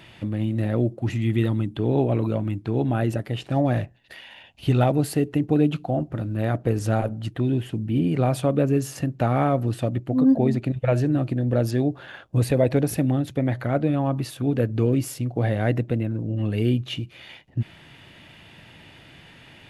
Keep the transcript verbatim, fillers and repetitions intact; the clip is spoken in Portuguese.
também, né, o custo de vida aumentou, o aluguel aumentou, mas a questão é que lá você tem poder de compra, né? Apesar de tudo subir, lá sobe às vezes centavos, sobe pouca coisa. Uhum. Aqui no Brasil não, aqui no Brasil você vai toda semana no supermercado e é um absurdo, é dois, cinco reais, dependendo um leite.